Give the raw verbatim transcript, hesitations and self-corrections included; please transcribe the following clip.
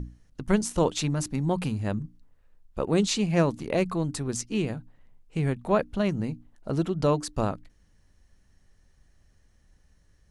The prince thought she must be mocking him, but when she held the acorn to his ear, he heard quite plainly a little dog's bark.